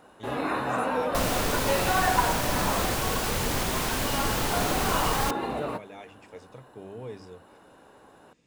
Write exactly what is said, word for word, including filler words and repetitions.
Trabalhar, a gente faz outra coisa.